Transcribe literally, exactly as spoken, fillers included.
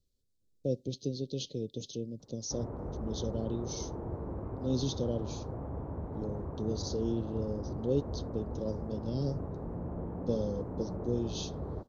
Pá, depois tens outras que eu estou extremamente cansado, pá, os meus horários, não existem horários. Eu estou a sair eh, de noite para entrar de manhã, para, para depois.